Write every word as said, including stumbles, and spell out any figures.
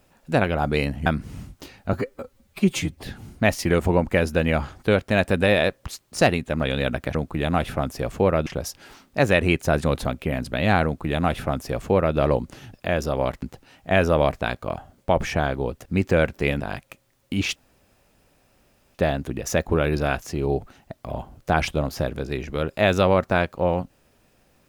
De legalább én nem. Kicsit messziről fogom kezdeni a történetet, de szerintem nagyon érdekes. Ugye a nagy francia forradalom lesz. ezerhétszáznyolcvankilencben járunk, ugye a nagy francia forradalom, elzavart, elzavarták a papságot, mi történt? Istent, ugye szekularizáció a társadalom szervezésből, elzavarták a